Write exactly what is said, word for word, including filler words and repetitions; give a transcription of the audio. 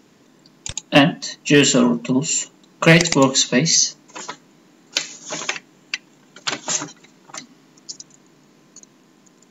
and GeoServer Tools, create workspace.